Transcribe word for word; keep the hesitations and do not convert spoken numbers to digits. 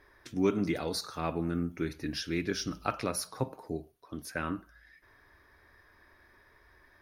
wurden die Ausgrabungen durch den schwedischen Atlas Copco-Konzern